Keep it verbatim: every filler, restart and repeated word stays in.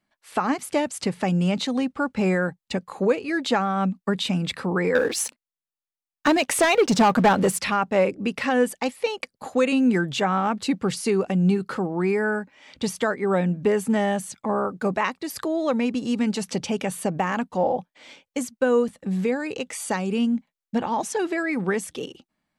Five steps to financially prepare to quit your job or change careers. I'm excited to talk about this topic because I think quitting your job to pursue a new career, to start your own business, or go back to school, or maybe even just to take a sabbatical is both very exciting, but also very risky.